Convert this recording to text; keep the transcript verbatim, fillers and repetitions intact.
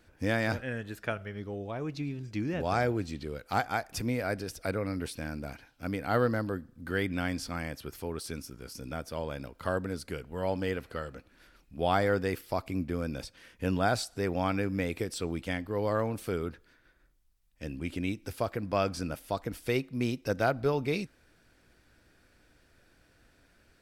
Yeah, yeah. And it just kind of made me go, why would you even do that? Why then? would you do it? I, I, to me, I just, I don't understand that. I mean, I remember grade nine science with photosynthesis, and that's all I know. Carbon is good. We're all made of carbon. Why are they fucking doing this? Unless they want to make it so we can't grow our own food and we can eat the fucking bugs and the fucking fake meat that that Bill Gates.